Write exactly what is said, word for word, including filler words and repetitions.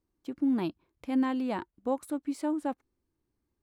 दिन्थिफुंनाय थेनालीआ बक्स अफिसआव जाफुंसारदोंमोन।